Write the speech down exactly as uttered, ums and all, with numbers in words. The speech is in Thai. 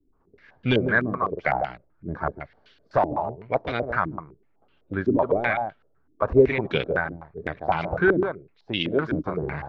หนึ่งแน่นอนประสบการณ์นะครับสองวัฒนธรรมหรือจะบอกว่าประเทศที่มันเกิดได้นะครับสามเพื่อนสี่เรื่องศาสนา